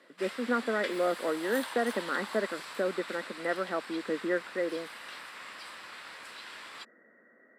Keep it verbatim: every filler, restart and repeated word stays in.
this is not the right look, or your aesthetic and my aesthetic are so different I could never help you because you're creating